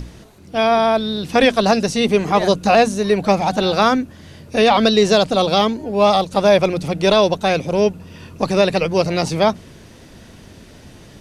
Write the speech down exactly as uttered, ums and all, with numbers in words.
الفريق الهندسي في محافظة تعز لمكافحة الألغام يعمل لإزالة الألغام والقذائف المتفجرة وبقايا الحروب وكذلك العبوات الناسفة.